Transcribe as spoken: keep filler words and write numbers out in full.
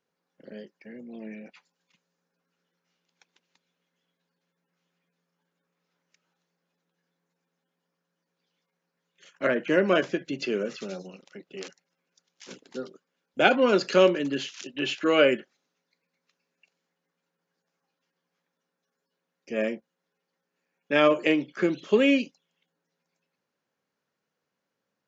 Alright, Jeremiah. Alright, Jeremiah fifty-two. That's what I want right there. Babylon has come and des destroyed. Okay. Now, in complete